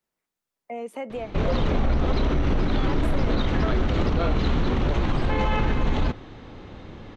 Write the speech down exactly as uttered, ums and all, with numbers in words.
Ee, sedye.